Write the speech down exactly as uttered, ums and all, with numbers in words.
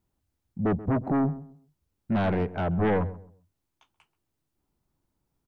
bụ puku narị abụọ.